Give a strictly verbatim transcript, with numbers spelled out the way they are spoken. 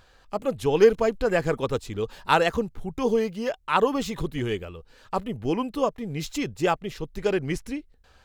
আপনার জলের পাইপটা দেখার কথা ছিল আর এখন ফুটো হয়ে গিয়ে আরও বেশি ক্ষতি হয়ে গেল। আপনি বলুন তো আপনি নিশ্চিত যে আপনি সত্যিকারের মিস্ত্রি?